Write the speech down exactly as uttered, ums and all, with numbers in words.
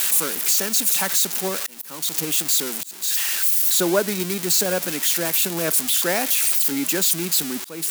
for extensive tech support and consultation services. So whether you need to set up an extraction lab from scratch or you just need some replacement